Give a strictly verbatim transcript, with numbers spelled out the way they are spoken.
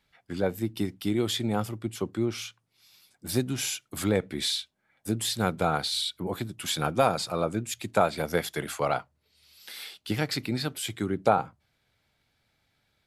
Δηλαδή και κυρίως είναι άνθρωποι τους οποίους δεν τους βλέπεις, δεν τους συναντάς, όχι τους συναντάς, αλλά δεν τους κοιτάς για δεύτερη φορά. Και είχα ξεκινήσει από το Securitas.